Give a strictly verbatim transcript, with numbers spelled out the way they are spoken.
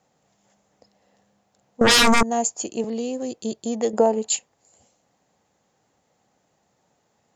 война насти ивлеевой и иды галич